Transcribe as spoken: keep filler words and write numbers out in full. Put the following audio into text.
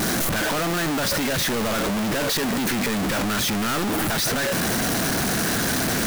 D'acord amb la investigació de la comunitat científica internacional, es tracta